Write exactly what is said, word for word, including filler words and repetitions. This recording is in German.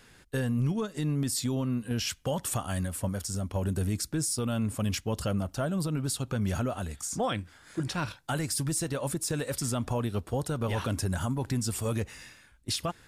äh, nur in Mission äh, Sportvereine vom F C Sankt Pauli unterwegs bist, sondern von den sporttreibenden Abteilungen, sondern du bist heute bei mir. Hallo Alex. Moin, guten Tag. Alex, du bist ja der offizielle F C Sankt Pauli Reporter bei ja. Rockantenne Hamburg, den zufolge ich sprach